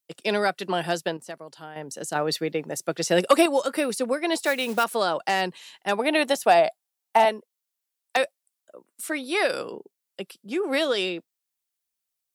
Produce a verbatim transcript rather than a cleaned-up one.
like, interrupted my husband several times as I was reading this book to say, like, okay, well, okay, so we're going to start eating buffalo and and we're going to do it this way. And I, for you, like, you really